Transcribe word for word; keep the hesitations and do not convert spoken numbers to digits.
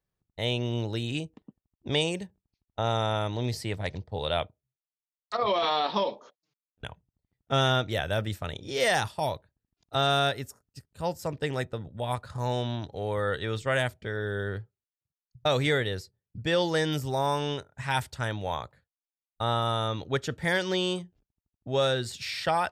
Ang Lee made. Um, let me see if I can pull it up. Oh, uh, Hulk. No. Um, yeah, that'd be funny. Yeah, Hulk. Uh, it's called something like The Walk Home, or it was right after. Oh, here it is. Bill Lynn's Long Halftime Walk, um, which apparently was shot